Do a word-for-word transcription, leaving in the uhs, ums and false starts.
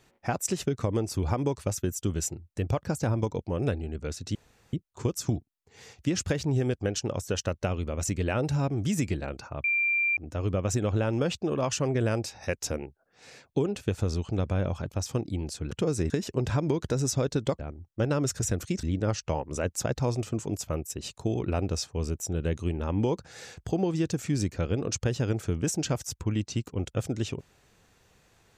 Herzlich willkommen zu Hamburg, was willst du wissen? Dem Podcast der Hamburg Open Online University, kurz H U. Wir sprechen hier mit Menschen aus der Stadt darüber, was sie gelernt haben, wie sie gelernt haben, darüber, was sie noch lernen möchten oder auch schon gelernt hätten. Und wir versuchen dabei auch etwas von Ihnen zu lernen. Doktor Seerich und Hamburg, das ist heute Doktor. Mein Name ist Christian Friedrich Storm, seit zweitausendfünfundzwanzig Co-Landesvorsitzende der Grünen Hamburg, promovierte Physikerin und Sprecherin für Wissenschaftspolitik und öffentliche